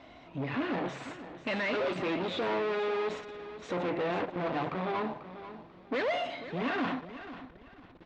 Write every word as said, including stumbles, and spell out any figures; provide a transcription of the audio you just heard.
Yes. And I did baby showers, stuff like that, no alcohol. Really? Yeah.